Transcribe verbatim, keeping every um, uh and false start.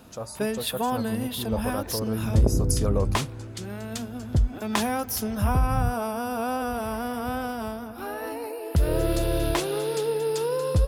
czasu czekać na wyniki laboratoryjnej socjologii?